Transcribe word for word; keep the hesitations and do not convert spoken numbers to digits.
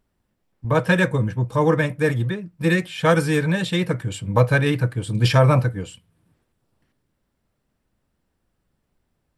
Batarya koymuş. Bu power bankler gibi. Direkt şarj yerine şeyi takıyorsun. Bataryayı takıyorsun. Dışarıdan takıyorsun.